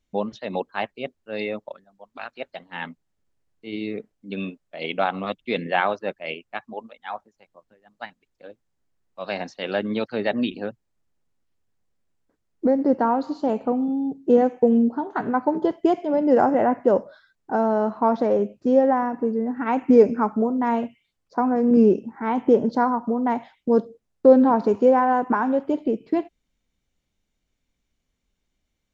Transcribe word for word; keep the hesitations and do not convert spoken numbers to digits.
môn sẽ một hai tiết rồi có là môn ba tiết chẳng hạn, thì những cái đoạn mà chuyển giao giữa cái các môn với nhau thì sẽ có thời gian rảnh để chơi, có vẻ sẽ là nhiều thời gian nghỉ hơn. Bên tụi tao sẽ không yeah, cũng không hẳn là không chết tiết, nhưng bên tụi tao sẽ là kiểu uh, họ sẽ chia ra ví dụ như hai tiếng học môn này xong rồi nghỉ hai tiếng sau học môn này, một tuần họ sẽ chia ra là bao nhiêu tiết lý thuyết